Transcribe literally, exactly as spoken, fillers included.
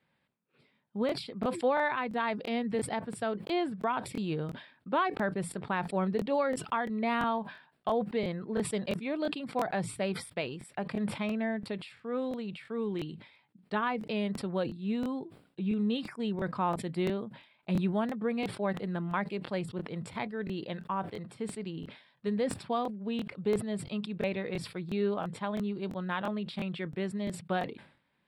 which, before I dive in, this episode is brought to you by Purpose to Platform. The doors are now open. Listen, if you're looking for a safe space, a container to truly, truly dive into what you uniquely were called to do, and you want to bring it forth in the marketplace with integrity and authenticity, then this twelve-week business incubator is for you. I'm telling you, it will not only change your business, but